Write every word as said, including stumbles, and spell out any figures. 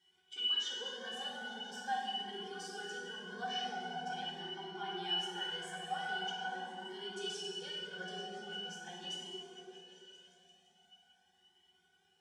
Чуть больше года назад мы выпускали интервью с Владимиром Балашовым, директором компании «Австралия Сафари», и человек, который десять лет проводил в дружбе с поездкой.